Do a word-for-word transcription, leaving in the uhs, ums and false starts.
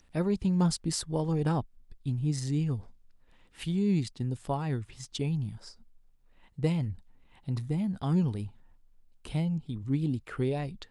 Everything must be swallowed up in his zeal, fused in the fire of his genius. Then, and then only, can he really create.